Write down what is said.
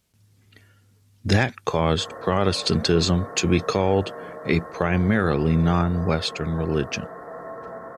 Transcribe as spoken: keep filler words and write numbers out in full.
That caused Protestantism to be called a primarily non-Western religion.